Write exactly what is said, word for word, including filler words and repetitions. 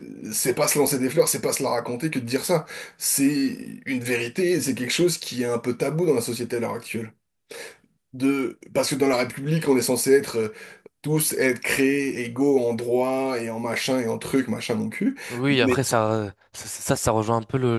C'est pas se lancer des fleurs, c'est pas se la raconter que de dire ça. C'est une vérité, et c'est quelque chose qui est un peu tabou dans la société à l'heure actuelle. De, parce que dans la République, on est censé être euh, tous être créés égaux en droit et en machin et en truc, machin mon cul. Oui, Mais après, ça, ça, ça, ça rejoint un peu le,